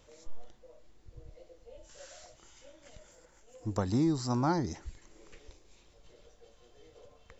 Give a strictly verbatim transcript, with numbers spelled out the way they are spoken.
болею за нави